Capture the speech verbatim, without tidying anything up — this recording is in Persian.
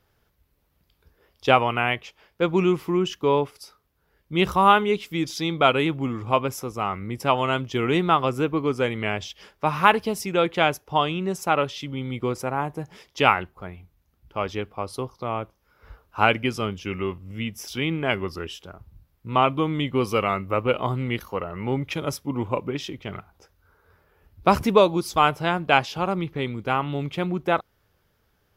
جوانک به بلور فروش گفت میخواهم یک ویترین برای بلورها بسازم. میتوانم جلوی مغازه بگذاریمش و هر کسی را که از پایین سراشیبی میگذرد جلب کنیم. تاجر پاسخ داد هرگز آن جلو ویترین نگذاشتم. مردم میگذرند و به آن میخورند. ممکن است بلورها بشکنند. وقتی با گوسفندهایم دشت‌ها را میپیمودم ممکن بود در